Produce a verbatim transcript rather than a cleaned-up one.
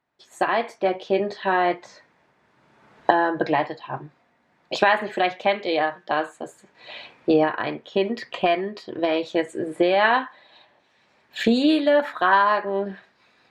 seit der Kindheit äh, begleitet haben. Ich weiß nicht, vielleicht kennt ihr ja das, dass ihr ein Kind kennt, welches sehr viele Fragen